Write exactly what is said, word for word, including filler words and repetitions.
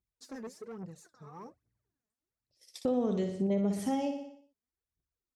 したりするんですか？そうですね。まあ、最